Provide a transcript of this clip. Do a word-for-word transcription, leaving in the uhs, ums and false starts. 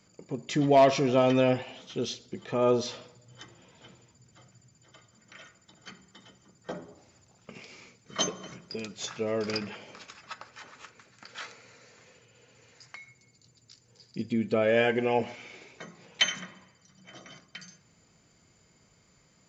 I put two washers on there just because get that started. You do diagonal.